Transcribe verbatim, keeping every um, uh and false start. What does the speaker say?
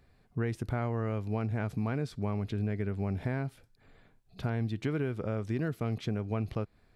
raised to the power of one half minus one, which is negative one half, times the derivative of the inner function of one plus